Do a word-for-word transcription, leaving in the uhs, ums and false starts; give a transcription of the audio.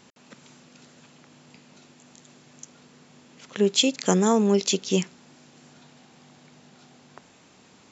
включить канал мультики